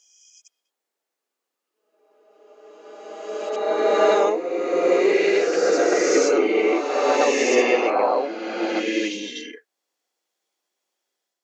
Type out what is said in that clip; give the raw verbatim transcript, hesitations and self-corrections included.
Seria legal.